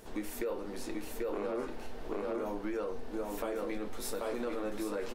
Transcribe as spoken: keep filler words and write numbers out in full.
we feel the music, we feel the music. We are real, we are five million percent. We're not gonna do like